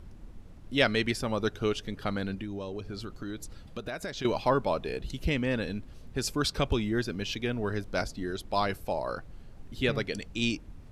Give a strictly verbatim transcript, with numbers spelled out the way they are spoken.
yeah, maybe some other coach can come in and do well with his recruits. But that's actually what Harbaugh did. He came in and his first couple of years at Michigan were his best years by far. He had like an eight